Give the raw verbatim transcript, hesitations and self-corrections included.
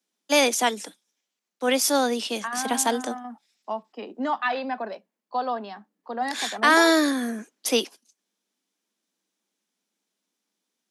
de Salto. Por eso dije, ah, ¿será Salto? Ok. No, ahí me acordé. Colonia. Colonia, Sacramento. Ah, sí.